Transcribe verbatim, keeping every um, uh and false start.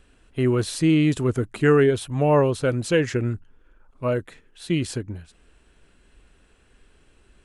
He was seized with a curious moral sensation, like seasickness.